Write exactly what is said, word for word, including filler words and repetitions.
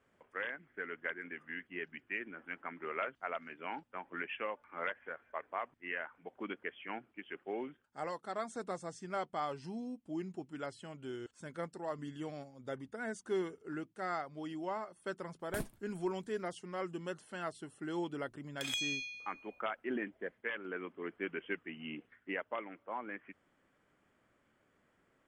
Frère, c'est le gardien de but qui est buté dans un cambriolage à la maison. Donc le choc reste palpable. Il y a beaucoup de questions qui se posent. Alors quarante-sept assassinats par jour pour une population de cinquante-trois millions d'habitants. Est-ce que le cas Moïwa fait transparaître une volonté nationale de mettre fin à ce fléau de la criminalité? En tout cas, il interpelle les autorités de ce pays. Il n'y a pas longtemps, l'institut